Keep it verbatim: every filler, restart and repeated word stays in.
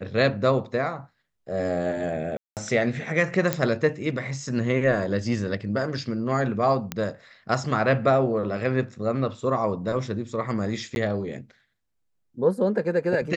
الراب ده وبتاع. آه بس يعني في حاجات كده فلاتات ايه بحس ان هي لذيذه، لكن بقى مش من النوع اللي بقعد اسمع راب بقى والاغاني اللي بتتغنى بسرعه والدوشه دي، بصراحه ماليش فيها قوي يعني. بص، هو انت كده كده اكيد